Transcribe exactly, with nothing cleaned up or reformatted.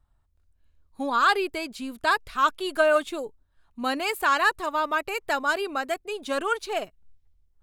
હું આ રીતે જીવતાં થાકી ગયો છું! મને સારા થવા માટે તમારી મદદની જરૂર છે!